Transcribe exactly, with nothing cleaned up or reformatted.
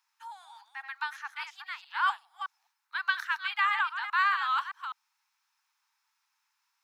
ถูกแต่มันบังคับได้ที่ไหนเล่ามันบังคับไม่ได้หรอกจะบ้าเหรอ